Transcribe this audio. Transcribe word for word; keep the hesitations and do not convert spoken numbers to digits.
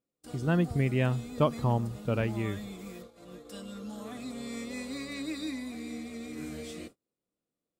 islamic media dot com dot a u.